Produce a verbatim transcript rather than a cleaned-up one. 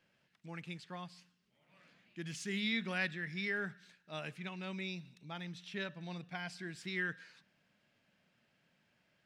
Morning, Kings Cross. Good to see you. Glad you're here. Uh, if you don't know me, my name's Chip. I'm one of the pastors here.